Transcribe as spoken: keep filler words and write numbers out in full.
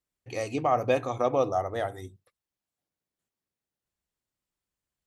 اجيب عربيه كهرباء ولا عربيه عاديه؟